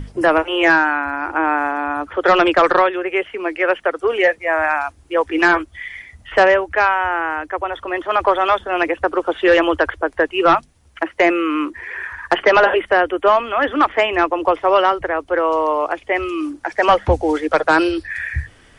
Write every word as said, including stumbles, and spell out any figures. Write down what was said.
de venir a, a fotre una mica el rotllo, diguéssim, aquí a les tertúlies i a, i a opinar. Sabeu que, que quan es comença una cosa nostra en aquesta professió hi ha molta expectativa, estem, estem a la vista de tothom, no? És una feina com qualsevol altra, però estem, estem al focus i per tant